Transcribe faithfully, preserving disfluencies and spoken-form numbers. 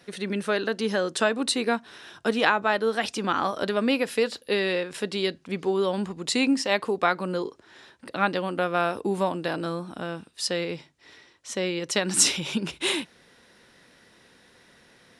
Fordi mine forældre, de havde tøjbutikker, og de arbejdede rigtig meget. Og det var mega fedt, øh, fordi at vi boede oven på butikken, så jeg kunne bare gå ned. Rendte rundt, der var uvogn dernede, og sagde, sagde irriterende ting.